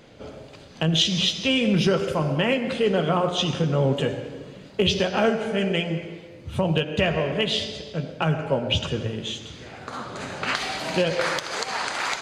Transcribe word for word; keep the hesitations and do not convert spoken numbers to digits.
Een systeemzucht van mijn generatiegenoten is de uitvinding van de terrorist een uitkomst geweest. De